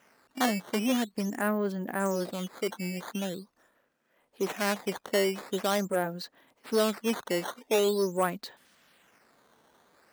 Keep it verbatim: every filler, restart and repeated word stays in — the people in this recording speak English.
Oh, so he had been hours and hours on sit in the snow. His hat, his clothes, his eyebrows, his last whiskers, all were white.